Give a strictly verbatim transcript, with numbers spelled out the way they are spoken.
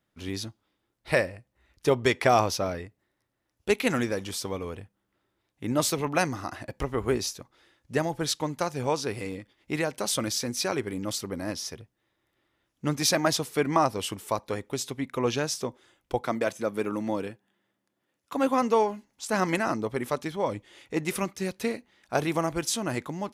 Riso. Eh, ti ho beccato, sai. Perché non gli dai il giusto valore? Il nostro problema è proprio questo. Diamo per scontate cose che in realtà sono essenziali per il nostro benessere. Non ti sei mai soffermato sul fatto che questo piccolo gesto può cambiarti davvero l'umore? Come quando stai camminando per i fatti tuoi e di fronte a te arriva una persona che con molta